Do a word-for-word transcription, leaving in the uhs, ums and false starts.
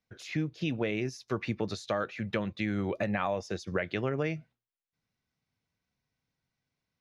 two key ways for people to start who don't do analysis regularly.